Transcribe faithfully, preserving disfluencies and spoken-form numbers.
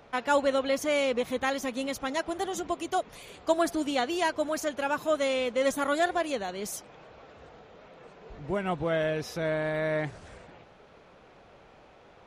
A K W S Vegetales aquí en España. Cuéntanos un poquito cómo es tu día a día, cómo es el trabajo de, de desarrollar variedades. Bueno, pues... Eh...